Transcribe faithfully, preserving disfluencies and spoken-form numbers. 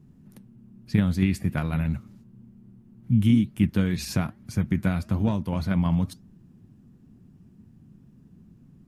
Siinä on siisti tällainen giikkitöissä. Se pitää sitä huoltoasemaa, mutta